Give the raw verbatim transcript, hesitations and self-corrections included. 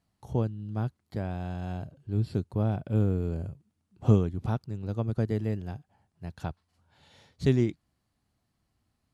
คนมักจะรู้สึกว่าเออเห่ออยู่พักหนึ่งแล้วก็ไม่ค่อยได้เล่นละนะครับสิริ